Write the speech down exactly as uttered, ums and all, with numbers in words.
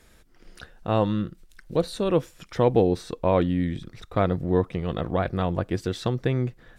Um, what sort of troubles are you kind of working on at right now? Like, is there something